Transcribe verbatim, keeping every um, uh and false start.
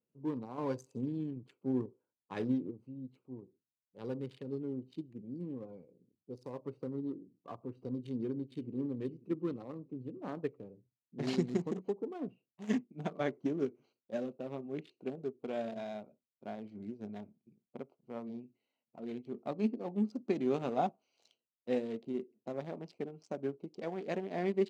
Tribunal, assim, tipo, aí eu vi, tipo, ela mexendo no tigrinho, eh, o pessoal apostando apostando dinheiro no tigrinho no meio do tribunal, eu não entendi nada, cara. Me me conta um pouco mais. Não, aquilo ela estava mostrando pra pra juíza, né, pra pra alguém alguém de alguém algum superior lá, eh, que estava realmente querendo saber o que que é uma era é uma